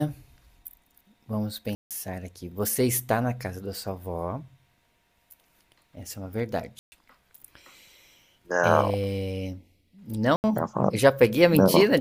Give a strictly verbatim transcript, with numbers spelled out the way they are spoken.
Vamos pensar aqui. Você está na casa da sua avó. Essa é uma verdade. Não. É... Não? Eu já peguei a mentira? Não.